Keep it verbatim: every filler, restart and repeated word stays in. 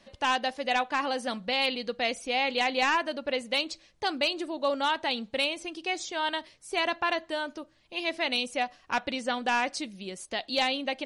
A deputada federal Carla Zambelli, do P S L, aliada do presidente, também divulgou nota à imprensa em que questiona se era para tanto, em referência à prisão da ativista. E ainda que